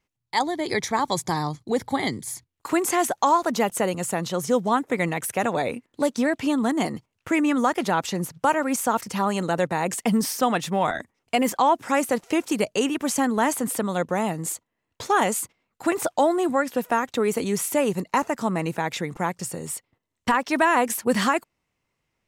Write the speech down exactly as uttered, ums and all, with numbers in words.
Elevate your travel style with Quince. Quince has all the jet-setting essentials you'll want for your next getaway, like European linen, premium luggage options, buttery soft Italian leather bags, and so much more. And is all priced at fifty to eighty percent less than similar brands. Plus, Quince only works with factories that use safe and ethical manufacturing practices. Pack your bags with high